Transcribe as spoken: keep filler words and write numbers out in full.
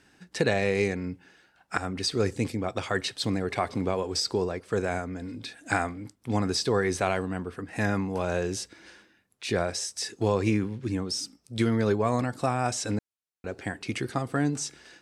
today. And um, just really thinking about the hardships when they were talking about what was school like for them. And um, one of the stories that I remember from him was just, well, he you know was doing really well in our class and then at a parent-teacher conference,